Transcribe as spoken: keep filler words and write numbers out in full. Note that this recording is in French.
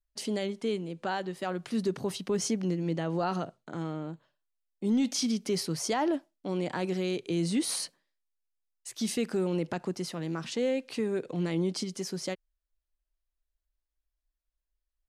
La finalité n'est pas de faire le plus de profit possible, mais d'avoir un, une utilité sociale. On est agréé E S U S, ce qui fait qu'on n'est pas coté sur les marchés, qu'on a une utilité sociale.